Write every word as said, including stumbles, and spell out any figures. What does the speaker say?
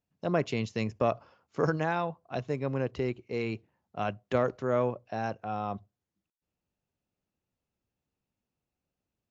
that might change things. But for now, I think I'm going to take a uh, dart throw at um,